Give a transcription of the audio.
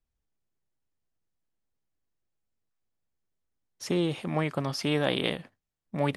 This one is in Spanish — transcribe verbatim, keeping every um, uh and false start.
Sí, es muy conocida y es muy